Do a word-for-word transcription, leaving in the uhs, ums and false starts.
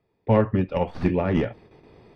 Department of Zelaya.